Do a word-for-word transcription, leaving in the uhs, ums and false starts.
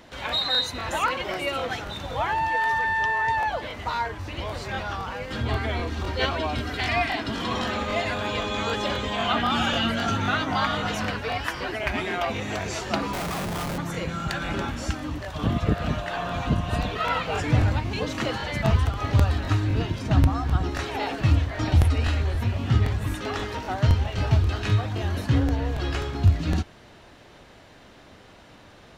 I curse my siblings. Like fired people. My mom is convinced that I'm sick. Well, he should just based on what you tell mom I had.